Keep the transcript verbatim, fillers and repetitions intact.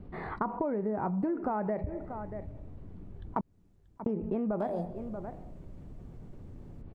அப்பொழுது அப்துல் காதர் என்பவர் என்பவர்